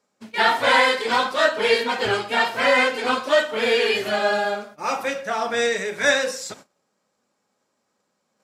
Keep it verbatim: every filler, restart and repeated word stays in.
Café est une entreprise, Matelot Café est une entreprise. A fait armer vaisseau.